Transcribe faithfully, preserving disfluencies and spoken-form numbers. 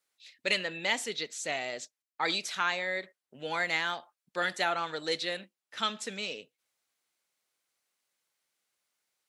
But in the message, it says, are you tired, worn out, burnt out on religion? Come to me.